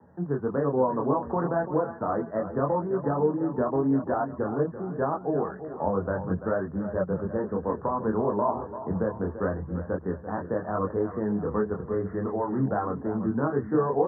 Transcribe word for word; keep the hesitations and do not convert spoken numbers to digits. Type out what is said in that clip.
is available on the Wealth Quarterback website at w w w dot delinsky dot org. All investment strategies have the potential for profit or loss. Investment strategies such as asset allocation, diversification, or rebalancing do not assure or